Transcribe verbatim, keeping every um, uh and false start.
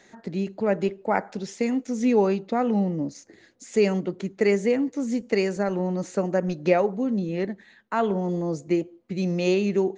matrícula de quatrocentos e oito alunos, sendo que trezentos e três alunos são da Miguel Bunir, alunos de primeiro